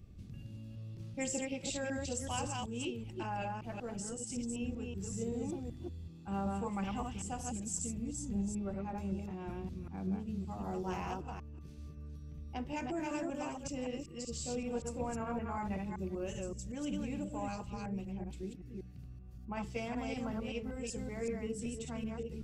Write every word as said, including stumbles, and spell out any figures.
Here's a picture just last week of Pepper assisting me with Zoom uh, for my health assessment students when we were having uh, a meeting for our lab. And Pepper and I would like to, to show you what's going on in our neck of the woods. It's really beautiful out here in the country. My family and my neighbors are very busy trying to get